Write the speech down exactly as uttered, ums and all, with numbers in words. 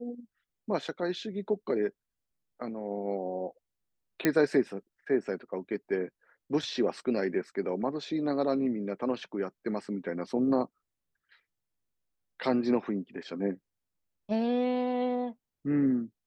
まあ、社会主義国家で、あのー経済制裁、制裁とか受けて、物資は少ないですけど、貧しいながらにみんな楽しくやってますみたいな、そんな感じの雰囲気でしたね。ええ、うん。